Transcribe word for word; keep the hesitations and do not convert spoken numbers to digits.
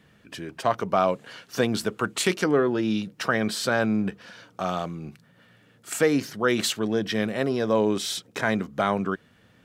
to talk about things that particularly transcend um, faith, race, religion, any of those kind of boundaries.